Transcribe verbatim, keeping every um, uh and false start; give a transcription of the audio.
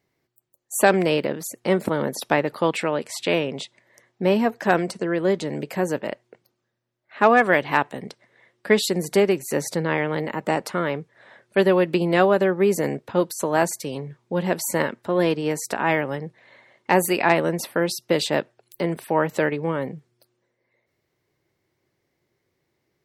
Some natives, influenced by the cultural exchange, may have come to the religion because of it. However it happened, Christians did exist in Ireland at that time, for there would be no other reason Pope Celestine would have sent Palladius to Ireland as the island's first bishop in four thirty-one.